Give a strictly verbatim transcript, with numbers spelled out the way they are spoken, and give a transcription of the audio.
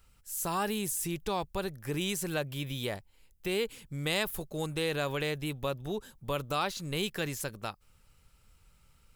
सारी सीटा उप्पर ग्रीस लग्गी दी ऐ ते में फकोंदे रबड़ै दी बदबू बर्दाश्त नेईं करी सकदा।